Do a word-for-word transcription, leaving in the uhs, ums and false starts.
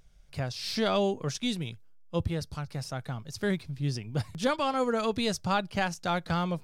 show, or excuse me, O P S podcast dot com. It's very confusing, but jump on over to O P S podcast dot com. Of